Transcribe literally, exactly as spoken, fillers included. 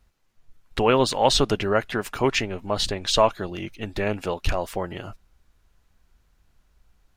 Doyle is also the director of coaching of Mustang Soccer League in Danville, California.